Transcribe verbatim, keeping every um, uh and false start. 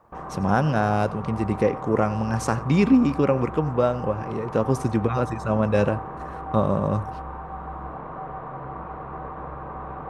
semangat, mungkin jadi kayak kurang mengasah diri, kurang berkembang. Wah, ya itu aku setuju banget sih sama Mandara. Heeh.